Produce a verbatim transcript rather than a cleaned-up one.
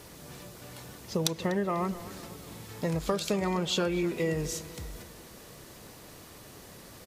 So we'll turn it on. And the first thing I want to show you is